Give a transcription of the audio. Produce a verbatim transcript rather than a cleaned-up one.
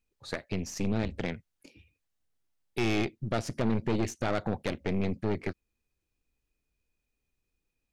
o sea, encima del tren. Eh, básicamente ella estaba como que al pendiente de que